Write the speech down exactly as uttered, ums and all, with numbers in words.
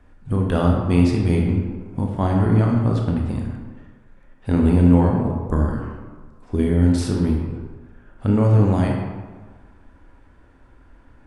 No dark, mazy maiden will find her young husband again, and Leonora will burn, clear and serene, a northern light